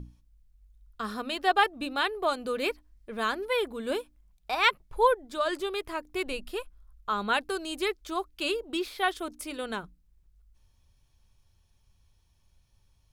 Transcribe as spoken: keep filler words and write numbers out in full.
আহমেদাবাদ বিমানবন্দরের রানওয়েগুলোয় এক ফুট জল জমে থাকতে দেখে আমার তো নিজের চোখকেই বিশ্বাস হচ্ছিল না!